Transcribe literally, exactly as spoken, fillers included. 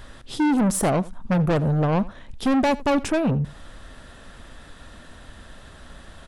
He himself, my brother-in-law, came back by train.